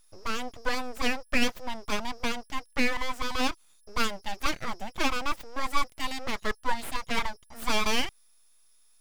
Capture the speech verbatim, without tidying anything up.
Bank बंद जाऊन पाच मिनिटांनी बँकेत पावलं जाल्यार बँकेच्या अधिकाऱ्यानच मजत केली म्हाका पयशे काडूंक. जाणा